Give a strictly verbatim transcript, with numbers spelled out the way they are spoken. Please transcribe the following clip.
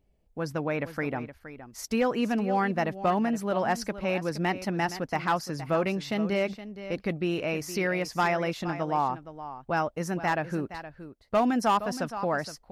was the way to freedom. Steele even warned that if Bowman's little escapade was meant to mess with the House's voting shindig, it could be a serious violation of the law. Well, isn't that a hoot? Bowman's office, of course,